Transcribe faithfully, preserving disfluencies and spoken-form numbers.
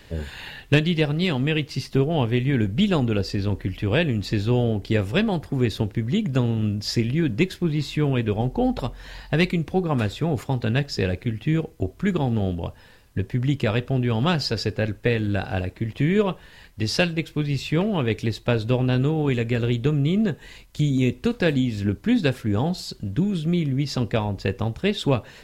Ouais. Lundi dernier, en Mérite Sisteron avait lieu le bilan de la saison culturelle, une saison qui a vraiment trouvé son public dans ses lieux d'exposition et de rencontres, avec une programmation offrant un accès à la culture au plus grand nombre. Le public a répondu en masse à cet appel à la culture. Des salles d'exposition avec l'espace d'Ornano et la galerie Domnine qui totalisent le plus d'affluence, douze mille huit cent quarante-sept entrées, soit